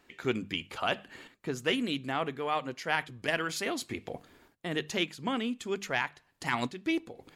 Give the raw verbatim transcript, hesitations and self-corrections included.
it couldn't be cut because they need now to go out and attract better salespeople. And it takes money to attract talented people.